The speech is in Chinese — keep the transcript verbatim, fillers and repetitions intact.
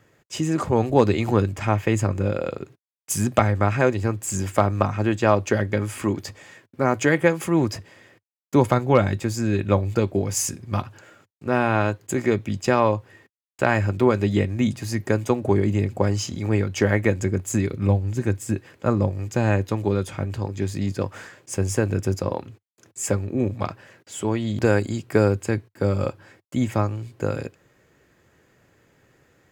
其实恐龙果的英文它非常的直白嘛，它有点像直翻嘛，它就叫 dragon fruit。那 dragon fruit 如果翻过来就是龙的果实嘛，那这个比较在很多人的眼里就是跟中国有一点点关系，因为有 dragon 这个字，有龙这个字，那龙在中国的传统就是一种神圣的这种神物嘛，所以的一个这个地方的